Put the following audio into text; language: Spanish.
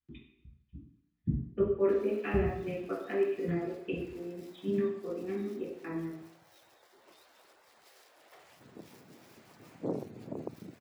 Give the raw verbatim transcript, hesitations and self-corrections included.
Soporte a las lenguas adicionales que incluyen chino, coreano y español.